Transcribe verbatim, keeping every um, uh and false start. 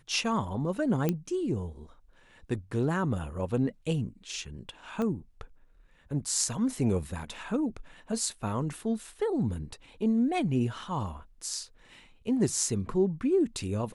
charm of an ideal, the glamour of an ancient hope. And something of that hope has found fulfilment in many hearts, in the simple beauty of